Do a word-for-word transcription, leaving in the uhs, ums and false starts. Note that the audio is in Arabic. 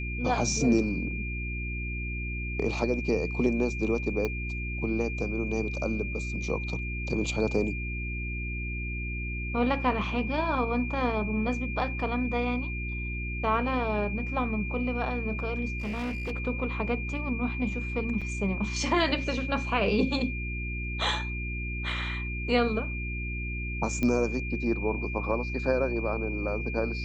لا فحاسس ان بجد. ال- الحاجه دي كده كل الناس دلوقتي بقت كل اللي هي بتعمله ان هي بتقلب بس مش اكتر، ما بتعملش حاجه تاني. اقول لك على حاجة، هو انت بمناسبة بقى الكلام ده يعني، تعالى نطلع من كل بقى الذكاء الاصطناعي والتيك توك والحاجات دي ونروح نشوف فيلم في السينما عشان انا نفسي اشوف ناس حقيقي. يلا. حاسس انها رغيت كتير برضه، فخلاص كفايه رغي بقى عن الذكاء